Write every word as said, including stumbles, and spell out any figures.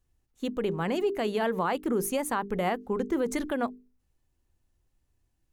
இப்படி மனைவி கையால் வாய்க்கு ருசியா சாப்பிட குடுத்து வச்சிருக்கணும்.